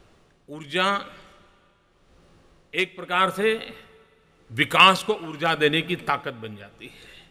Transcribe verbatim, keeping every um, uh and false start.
ऊर्जा एक प्रकार से विकास को ऊर्जा देने की ताकत बन जाती है।